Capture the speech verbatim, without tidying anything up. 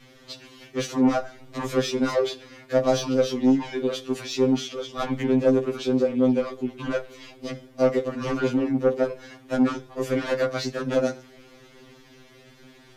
És format professionals capaços d'assolir les professions, l'am clientel de professions del món de la cultura, i el que per nosaltres és molt important, també oferir la capacitat de